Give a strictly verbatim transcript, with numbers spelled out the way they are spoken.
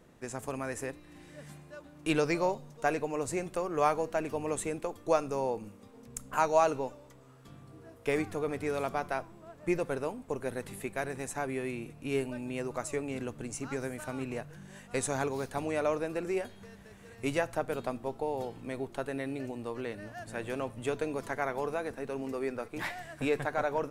de esa forma de ser. Y lo digo tal y como lo siento, lo hago tal y como lo siento. Cuando hago algo que he visto que he metido la pata, pido perdón, porque rectificar es de sabio y, y en mi educación y en los principios de mi familia eso es algo que está muy a la orden del día y ya está, pero tampoco me gusta tener ningún doblez, ¿no? O sea, yo, no, yo tengo esta cara gorda que está ahí todo el mundo viendo aquí y esta cara gorda